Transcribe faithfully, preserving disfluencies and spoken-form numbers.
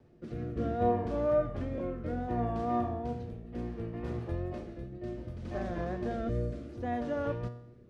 Stand up, stand up.